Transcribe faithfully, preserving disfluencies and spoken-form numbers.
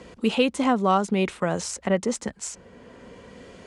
We hate to have laws made for us at a distance.